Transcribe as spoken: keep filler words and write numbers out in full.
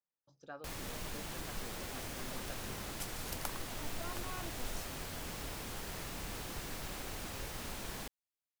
mostrado su respeto en la programación educativa.